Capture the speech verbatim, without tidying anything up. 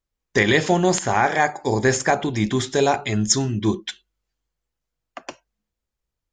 Telefono zaharrak ordezkatu dituztela entzun dut.